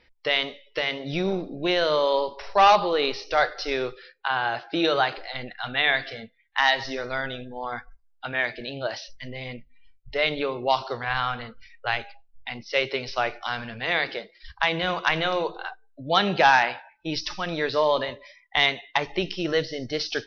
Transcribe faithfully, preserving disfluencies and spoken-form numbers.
then then you will probably start to uh, feel like an American as you're learning more American English, and then then you'll walk around and like and say things like, I'm an American. I know I know one guy, he's twenty years old, and and I think he lives in District